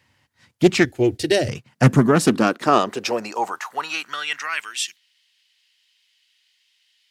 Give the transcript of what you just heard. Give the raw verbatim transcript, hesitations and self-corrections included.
Get your quote today at Progressive dot com to join the over twenty-eight million drivers who